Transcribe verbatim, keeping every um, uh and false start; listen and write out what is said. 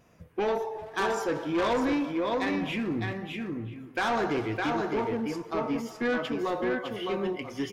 Both Assagioli and Jung validated the importance of the spiritual level of human existence.